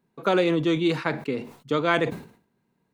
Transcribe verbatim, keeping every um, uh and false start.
kala ina jogii hakke jogaade